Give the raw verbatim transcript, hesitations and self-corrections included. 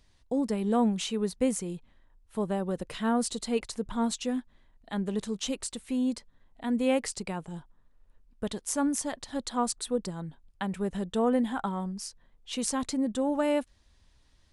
All day long she was busy, for there were the cows to take to the pasture, and the little chicks to feed, and the eggs to gather. But at sunset her tasks were done, and with her doll in her arms, she sat in the doorway of